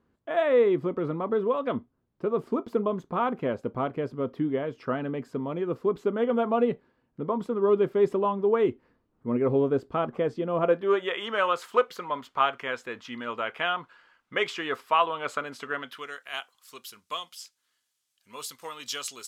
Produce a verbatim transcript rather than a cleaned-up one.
Hey, flippers and bumpers, welcome to the Flips and Bumps podcast, a podcast about two guys trying to make some money, the flips that make them that money, and the bumps in the road they faced along the way. If you want to get a hold of this podcast, you know how to do it. You email us, flipsandbumpspodcast at gmail dot com. Make sure you're following us on Instagram and Twitter at Flips and Bumps. And most importantly, just listen.